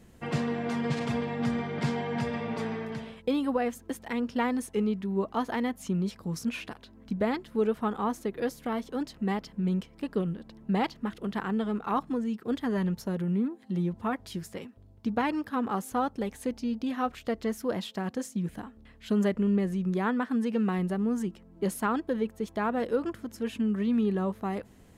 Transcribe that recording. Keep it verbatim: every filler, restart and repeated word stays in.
Inigo Waves ist ein kleines Indie-Duo aus einer ziemlich großen Stadt. Die Band wurde von Orstig Österreich und Matt Mink gegründet. Matt macht unter anderem auch Musik unter seinem Pseudonym Leopard Tuesday. Die beiden kommen aus Salt Lake City, die Hauptstadt des U S-Staates Utah. Schon seit nunmehr sieben Jahren machen sie gemeinsam Musik. Ihr Sound bewegt sich dabei irgendwo zwischen dreamy Lo-Fi